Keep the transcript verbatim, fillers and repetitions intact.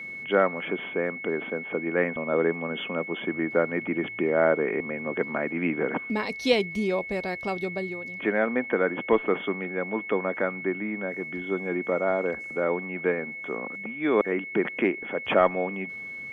Giamo c'è sempre che senza di lei non avremmo nessuna possibilità né di respirare e meno che mai di vivere. Ma chi è Dio per Claudio Baglioni? Generalmente la risposta assomiglia molto a una candelina che bisogna riparare da ogni vento. Dio è il perché facciamo ogni